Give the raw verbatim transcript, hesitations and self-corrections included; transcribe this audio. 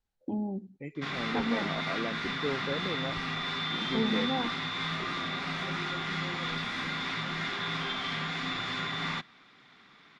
Ừm, Cái phiên hoàn xong được rồi rồi họ làm chỉnh chu phết luôn á, diễn viên ừm, đúng đẹp. rồi.